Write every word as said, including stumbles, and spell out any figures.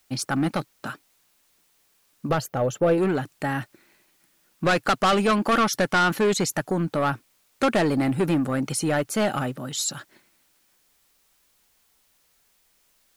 mistämme totta? Vastaus voi yllättää. Vaikka paljon korostetaan fyysistä kuntoa, todellinen hyvinvointi sijaitsee aivoissa.